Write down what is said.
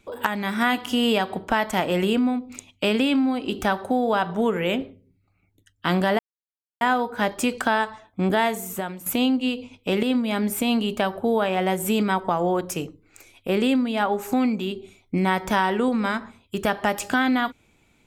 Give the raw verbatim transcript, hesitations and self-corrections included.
ana haki ya kupata elimu. Elimu itakuwa bure angalau katika ngazi za msingi. Elimu ya msingi itakuwa ya lazima kwa wote. Elimu ya ufundi na taaluma itapatikana